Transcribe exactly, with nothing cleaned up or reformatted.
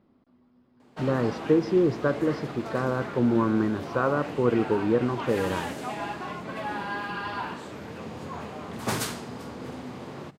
La especie está clasificada como amenazada por el gobierno federal.